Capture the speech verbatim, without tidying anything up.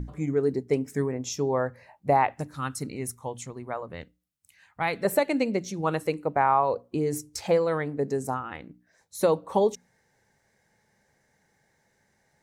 you really to think through and ensure that the content is culturally relevant, right? The second thing that you want to think about is tailoring the design. So culture